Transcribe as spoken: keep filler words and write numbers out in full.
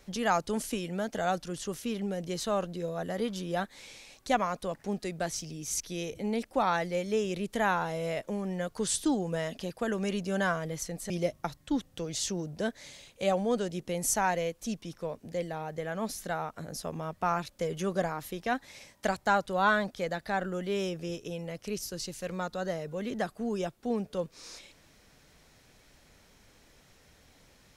girato un film, tra l'altro il suo film di esordio alla regia, chiamato appunto I Basilischi, nel quale lei ritrae un costume che è quello meridionale, sensibile a tutto il sud e a un modo di pensare tipico della, della nostra insomma, parte geografica, trattato anche da Carlo Levi in Cristo si è fermato ad Eboli, da cui appunto